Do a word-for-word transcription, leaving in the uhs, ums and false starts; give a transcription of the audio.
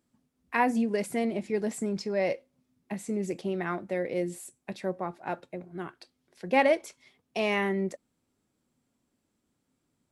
as you listen, if you're listening to it as soon as it came out, there is a trope off up. I will not forget it. And